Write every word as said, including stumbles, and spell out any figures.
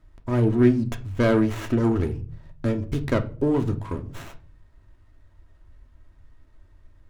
I read very slowly and pick up all the crumbs.